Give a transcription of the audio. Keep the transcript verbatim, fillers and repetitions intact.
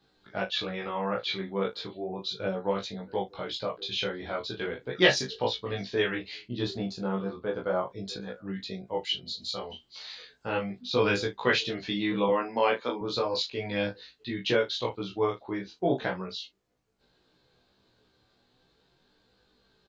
actually, and I'll actually work towards uh, writing a blog post up to show you how to do it. But yes, it's possible in theory. You just need to know a little bit about internet routing options and so on. Um, so there's a question for you, Lauren. Michael was asking, uh, do jerk stoppers work with all cameras?